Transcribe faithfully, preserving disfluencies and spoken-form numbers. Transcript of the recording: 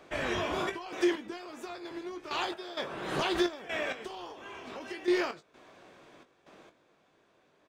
To ti mi delo, zadnja minuta, ajde! Ajde! To! Ok, Dijaš!